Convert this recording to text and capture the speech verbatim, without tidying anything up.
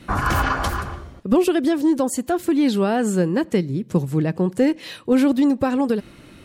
Bonjour et bienvenue dans cette info liégeoise. Nathalie, pour vous la conter. Aujourd'hui, nous parlons de la...